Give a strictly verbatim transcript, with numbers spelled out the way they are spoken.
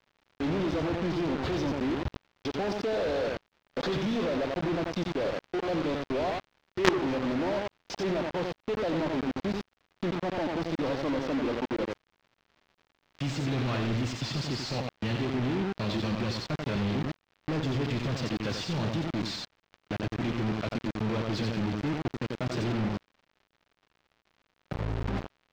que nous, nous avons toujours présenté, je pense que euh, réduire la problématique au même d'emploi et au gouvernement, c'est une approche totalement réductrice qui ne prend pas en considération l'ensemble de la population. Visiblement, les discussions se sont bien déroulées dans une ambiance fraternelle. La durée du temps de salutation en dit plus. La République démocratique du Congo a besoin d'unité pour faire face à l'ennemi.